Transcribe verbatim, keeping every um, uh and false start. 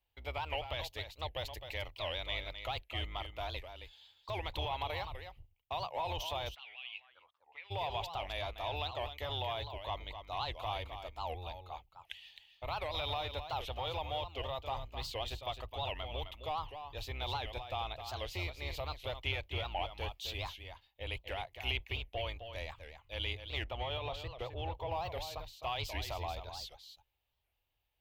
Yritetään nopeasti, nopeasti kertoa ja niin, että kaikki ymmärtää. Eli kolme tuomaria. Al- alussa ei kelloa vastaan ei jätä ollenkaan. Kelloa ei kukaan mittaa. Aikaa ei mitata ollenkaan. Radalle laitetaan, se voi olla moottorata, missä on sitten vaikka kolme mutkaa. Ja sinne laitetaan sellaisia niin sanottuja tiettyjä maatötsiä. Eli clipping pointteja. Eli niitä voi olla sitten ulkolaidassa tai sisälaidassa.